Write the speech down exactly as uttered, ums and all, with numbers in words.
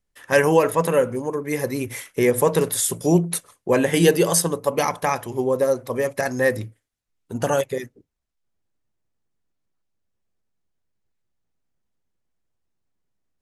هل هو الفترة اللي بيمر بيها دي هي فترة السقوط، ولا هي دي أصلا الطبيعة بتاعته، هو ده الطبيعة بتاع النادي؟ أنت رأيك إيه؟